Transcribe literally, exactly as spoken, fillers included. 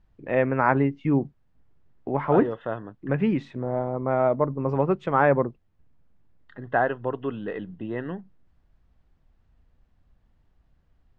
آه، من على اليوتيوب، وحاولت. ايوه فاهمك. مفيش، ما ما برضه ما ظبطتش معايا برضه. انت عارف برضو ال- البيانو؟